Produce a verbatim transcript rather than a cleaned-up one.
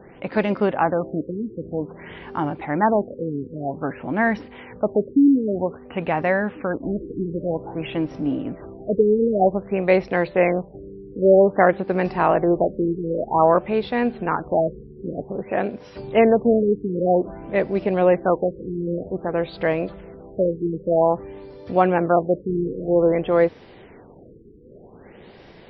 It could include other people, such as um, a paramedic or a virtual nurse, but the team will work together for each individual patient's needs. I believe also team-based nursing really starts with the mentality that these are our patients, not just your patients. In the team-based model, it, we can really focus on each other's strengths. For example, one member of the team really enjoys